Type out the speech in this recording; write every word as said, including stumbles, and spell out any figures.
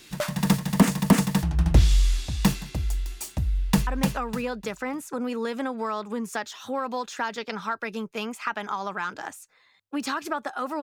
To make a real difference when we live in a world when such horrible, tragic, and heartbreaking things happen all around us. We talked about the overwhelm